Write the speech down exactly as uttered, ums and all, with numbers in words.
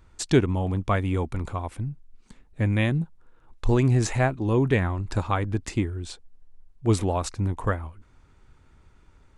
stood a moment by the open coffin, and then, pulling his hat low down to hide the tears, was lost in the crowd.